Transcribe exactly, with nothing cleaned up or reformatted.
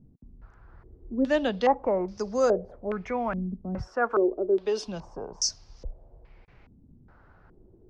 Within a decade, the woods were joined by several other businesses.